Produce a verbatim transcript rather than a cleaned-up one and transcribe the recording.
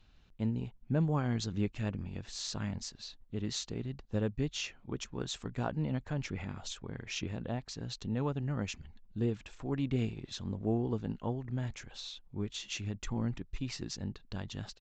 In the Memoirs of the Academy of Sciences it is stated that a bitch which was forgotten in a country house, where she had access to no other nourishment, lived forty days on the wool of an old mattress, which she had torn to pieces and digested.